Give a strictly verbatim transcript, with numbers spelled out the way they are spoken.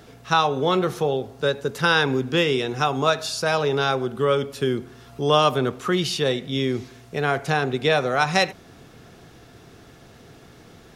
how wonderful that the time would be and how much Sally and I would grow to love and appreciate you in our time together. I had